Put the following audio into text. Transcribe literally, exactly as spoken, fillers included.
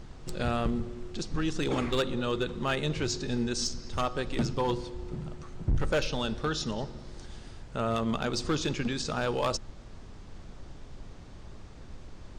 Um, just briefly, I wanted to let you know that my interest in this topic is both professional and personal. Um, I was first introduced to ayahuasca